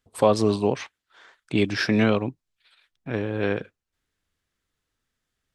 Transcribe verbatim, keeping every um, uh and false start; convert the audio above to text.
fazla zor diye düşünüyorum. Ee,